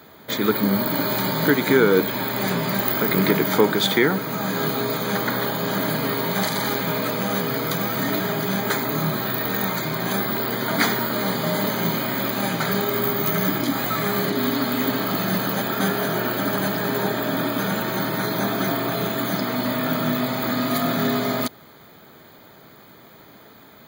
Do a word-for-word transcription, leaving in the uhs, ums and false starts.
Actually looking pretty good. If I can get it focused here.